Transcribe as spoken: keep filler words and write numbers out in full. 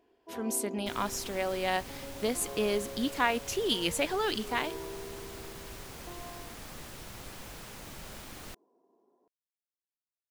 From Sydney, Australia, this is Ikai T. Say hello, Ikai.